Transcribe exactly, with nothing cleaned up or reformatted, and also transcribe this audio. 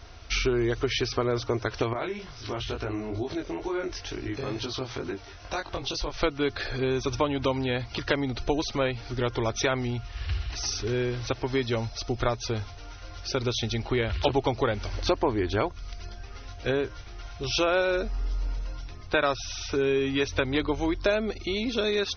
Czy jakoś się z Panem skontaktowali? Zwłaszcza ten główny konkurent, czyli Pan Czesław Fedyk? Tak, Pan Czesław Fedyk zadzwonił do mnie kilka minut po ósmej z gratulacjami, z zapowiedzią współpracy. Serdecznie dziękuję co, obu konkurentom. Co powiedział? Że teraz jestem jego wójtem i że jest